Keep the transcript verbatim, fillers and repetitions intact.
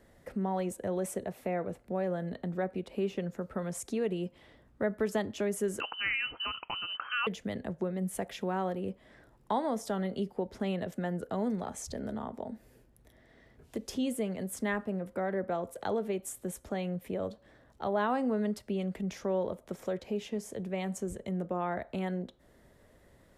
Kamali's illicit affair with Boylan and reputation for promiscuity represent Joyce's acknowledgement of women's sexuality, almost on an equal plane of men's own lust in the novel. The teasing and snapping of garter belts elevates this playing field, allowing women to be in control of the flirtatious advances in the bar and